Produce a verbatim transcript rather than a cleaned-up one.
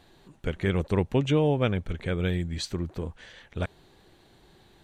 perché ero troppo giovane, perché avrei distrutto la